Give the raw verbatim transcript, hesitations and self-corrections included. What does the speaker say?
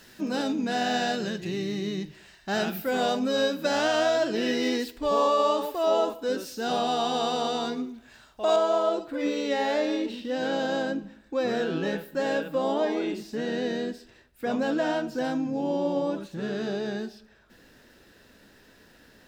The melody, and from the valleys pour forth the song. All creation will lift their voices from the lands and waters.